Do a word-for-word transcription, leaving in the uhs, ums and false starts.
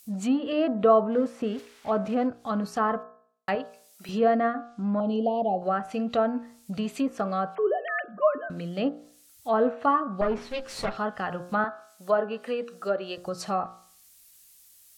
Ji A W C अध्ययन अनुसार Vienna, Manila र Washington डीसीसँग तुलना गर्न मिल्ने अल्फा वैश्विक शहरका रूपमा वर्गीकृत गरिएको छ।